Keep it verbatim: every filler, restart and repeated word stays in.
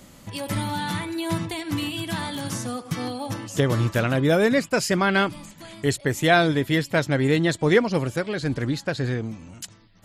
Y otro año te miro a los ojos. Qué bonita la Navidad. En esta semana especial de fiestas navideñas podíamos ofrecerles entrevistas eh,